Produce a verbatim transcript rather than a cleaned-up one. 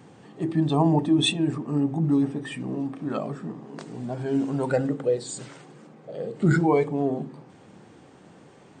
Et puis nous avons monté aussi un, un groupe de réflexion plus large. On avait un, un organe de presse, euh, toujours avec mon,